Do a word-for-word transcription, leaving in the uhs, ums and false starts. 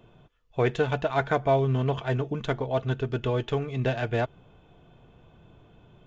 Heute hat der Ackerbau nur noch eine untergeordnete Bedeutung in der Erwerbs-